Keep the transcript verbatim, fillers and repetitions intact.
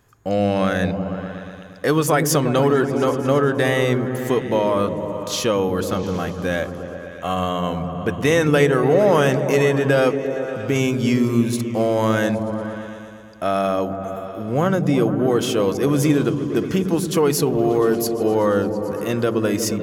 on, it was like some Notre Notre Dame football show or something like that. Um, but then later on, it ended up being used on uh, one of the award shows. It was either the, the People's Choice Awards or the N double A C